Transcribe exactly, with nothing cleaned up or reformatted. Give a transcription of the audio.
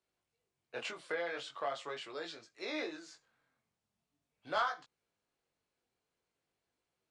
And true fairness across race relations is not